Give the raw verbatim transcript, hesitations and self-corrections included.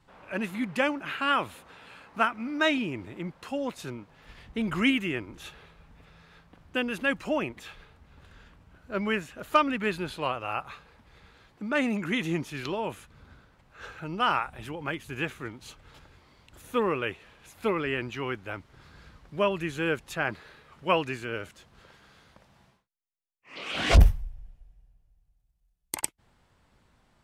And if you don't have that main important ingredient, then there's no point. And with a family business like that, the main ingredient is love. And that is what makes the difference. Thoroughly, thoroughly enjoyed them. Well deserved ten, well deserved.